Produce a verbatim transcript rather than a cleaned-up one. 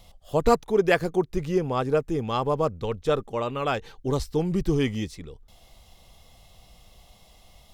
হঠাৎ করে দেখা করতে গিয়ে মাঝরাতে মা বাবার দরজার কড়া নাড়ায় ওরা স্তম্ভিত হয়ে গিয়েছিল।